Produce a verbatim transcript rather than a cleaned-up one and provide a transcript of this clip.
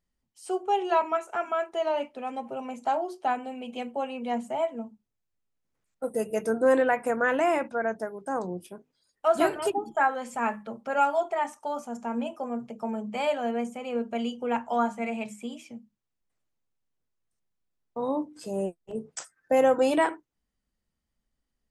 Súper la más amante de la lectura, no, pero me está gustando en mi tiempo libre hacerlo. Ok, que tú no eres la que más lee, pero te gusta mucho. O sea, Yo, no he chi- gustado exacto, pero hago otras cosas también, como te comenté, lo de ver series, ver películas o hacer ejercicio. ok, pero mira,